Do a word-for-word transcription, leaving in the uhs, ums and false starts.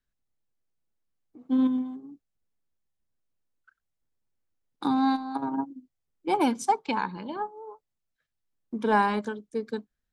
हम्म, आ, यार ऐसा क्या है यार, ड्राई करते करते